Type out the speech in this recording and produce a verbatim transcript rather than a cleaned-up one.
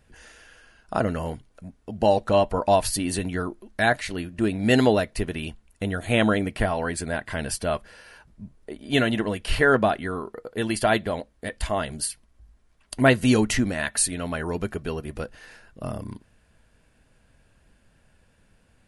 I don't know, bulk up or off season, you're actually doing minimal activity and you're hammering the calories and that kind of stuff. You know, you don't really care about your, at least I don't at times, my V O two max, you know, my aerobic ability, but, um,